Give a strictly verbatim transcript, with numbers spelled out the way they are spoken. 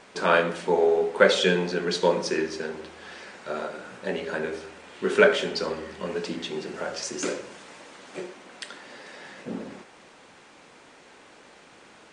Time for questions and responses and uh, any kind of reflections on, on the teachings and practices there.